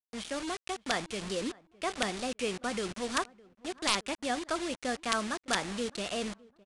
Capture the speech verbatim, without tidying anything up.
số mắc các bệnh truyền nhiễm, các bệnh lây truyền qua đường hô hấp, nhất là các nhóm có nguy cơ cao mắc bệnh như trẻ em.